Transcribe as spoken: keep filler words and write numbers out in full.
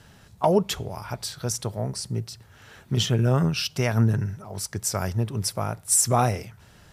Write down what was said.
Autor hat Restaurants mit Michelin-Sternen ausgezeichnet, und zwar zwei.